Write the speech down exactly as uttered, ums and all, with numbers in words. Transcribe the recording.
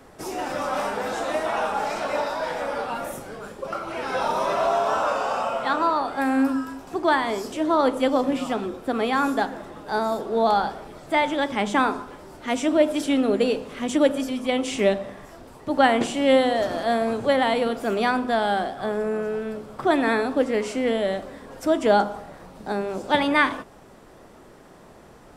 然后嗯，不管之后结果会是怎么怎么样的，呃，我在这个台上还是会继续努力，还是会继续坚持。不管是嗯未来有怎么样的嗯困难或者是挫折，嗯，万琳娜